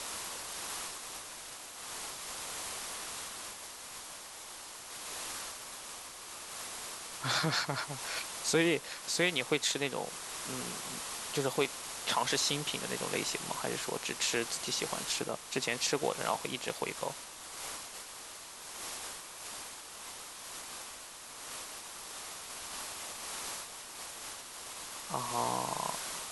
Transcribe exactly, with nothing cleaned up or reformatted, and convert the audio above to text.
所以所以你会吃那种，嗯，就是会尝试新品的那种类型吗？还是说只吃自己喜欢吃的，之前吃过的，然后会一直回购？哦，